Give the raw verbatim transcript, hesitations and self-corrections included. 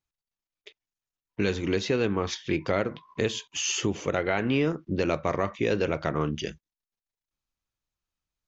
L'església de Mas-Ricard és sufragània de la parròquia de la Canonja.